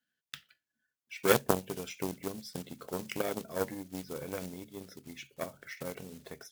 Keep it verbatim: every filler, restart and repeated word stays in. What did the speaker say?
Schwerpunkte des Studiums sind die Grundlagen audiovisueller Medien sowie Sprachgestaltung und Textverarbeitung.